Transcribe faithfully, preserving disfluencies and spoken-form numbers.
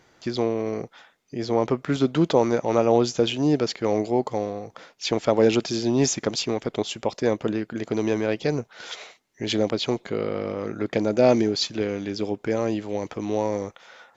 Ils ont, ils ont un peu plus de doutes en, en allant aux États-Unis parce qu'en gros, quand, si on fait un voyage aux États-Unis, c'est comme si en fait on supportait un peu l'é- l'économie américaine. Et j'ai l'impression que le Canada, mais aussi le- les Européens, ils vont un peu moins.